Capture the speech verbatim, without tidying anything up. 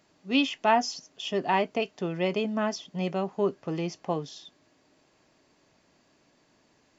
which bus should I take to Radin Mas Neighbourhood Police Post